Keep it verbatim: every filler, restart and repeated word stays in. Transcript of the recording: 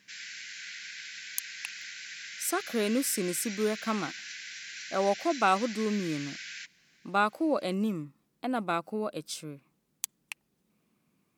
Sakre no si ne sibire kama. Ɛwɔ kɔba ahodoɔ mmienu. Baako wɔ anim, ɛna baako wɔ akyire.